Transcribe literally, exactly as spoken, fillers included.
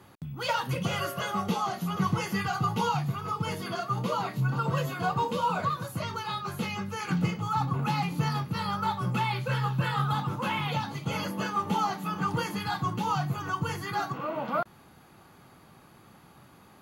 We ought to get us them awards from the Wizard of Awards, from the Wizard of Awards, from the Wizard of Awards. I'ma say what I'ma say and fill the people up with rage, fill them, fill them up with rage, fill them, fill them up with rage. We ought to get us them awards from the Wizard of Awards, from the Wizard of Awards.